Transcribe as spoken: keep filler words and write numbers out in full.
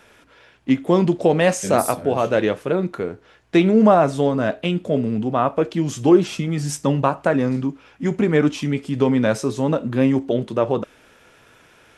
E quando começa a porradaria franca, tem uma zona em comum do mapa que os dois times estão batalhando e o primeiro time que domina essa zona ganha o ponto da rodada.